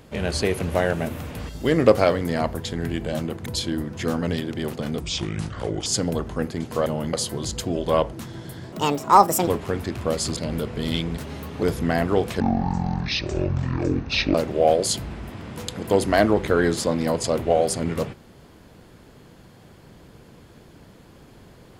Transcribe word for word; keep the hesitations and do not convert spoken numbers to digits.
in a safe environment. We ended up having the opportunity to end up to Germany to be able to end up seeing how similar printing press was tooled up. And all of the similar printing presses end up being with mandrel carriers on the outside walls. With those mandrel carriers on the outside walls ended up